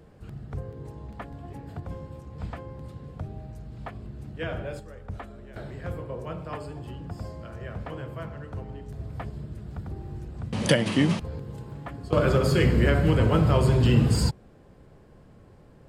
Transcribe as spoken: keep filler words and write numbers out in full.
Yeah, that's right. Uh, yeah, we have about one thousand genes. Uh, yeah, more than five hundred companies. Thank you. So as I was saying, we have more than one thousand genes.